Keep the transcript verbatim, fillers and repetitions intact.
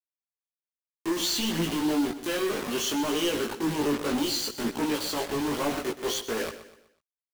Aussi lui demande-t-elle de se marier avec Honoropallis, un commerçant honorable et prospère.